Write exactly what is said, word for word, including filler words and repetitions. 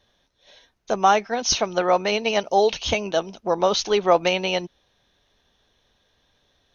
The migrants from the Romanian Old Kingdom were mostly Romanian.